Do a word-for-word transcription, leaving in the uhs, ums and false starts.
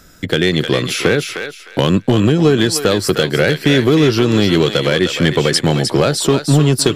колени планшет, он уныло листал фотографии, выложенные его товарищами по восьмому классу муниципального